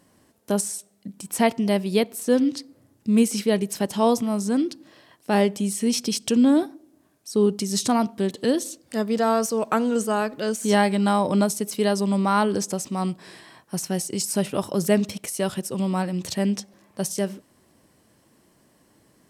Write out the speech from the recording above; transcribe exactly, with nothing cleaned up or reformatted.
dass die Zeit, in der wir jetzt sind, mäßig wieder die zweitausender sind, weil dieses richtig dünne so dieses Standardbild ist. Ja, wieder so angesagt ist. Ja, genau. Und dass jetzt wieder so normal ist, dass man, was weiß ich, zum Beispiel auch Ozempic ist ja auch jetzt unnormal im Trend, dass ja